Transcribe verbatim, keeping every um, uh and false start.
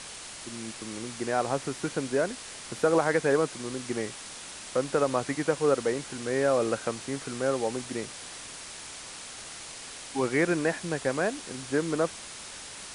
تمنمية جنيه على حسب السيشنز يعني، بس اغلى حاجه تقريبا تمنمية جنيه. فانت لما هتيجي تاخد اربعين في المية ولا خمسين في المية اربعمية جنيه. وغير ان احنا كمان الجيم نفسه